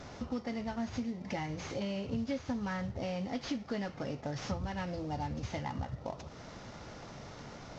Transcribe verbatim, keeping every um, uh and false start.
po talaga kasi guys, eh, in just a month and achieve ko na po ito. So maraming maraming salamat po.